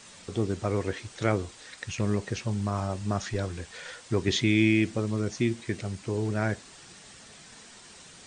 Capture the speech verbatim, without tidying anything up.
datos de paro registrados, que son los que son más, más fiables. Lo que sí podemos decir que tanto una